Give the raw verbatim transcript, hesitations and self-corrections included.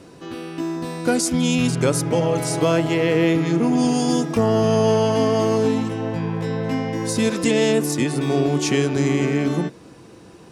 Коснись, Господь, своей рукой сердец измученных.